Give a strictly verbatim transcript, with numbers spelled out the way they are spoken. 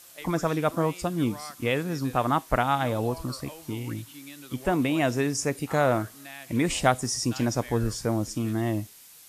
Aí começava a ligar para outros amigos. E aí às vezes um tava na praia, o outro não sei o quê. E também às vezes você fica... É meio chato você se sentir nessa posição assim, né?